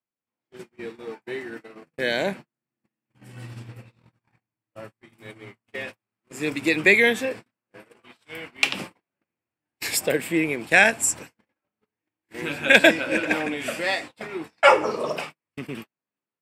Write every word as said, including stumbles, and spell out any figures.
It'll be a little bigger though. Yeah. Start feeding that nigga cat. Is he gonna be getting bigger and shit? Yeah, he should be. Start feeding him cats. He's on his back too.